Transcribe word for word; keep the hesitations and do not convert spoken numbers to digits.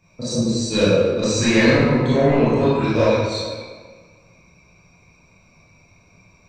بس بس بس يعني انا كنت طول عمري مرتبط بالايطالي اصلا.